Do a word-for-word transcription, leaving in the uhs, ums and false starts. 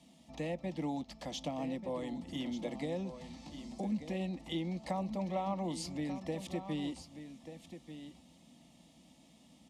Der bedroht Kastanienbäume im Bergell und dann im Kanton Glarus, weil die F D P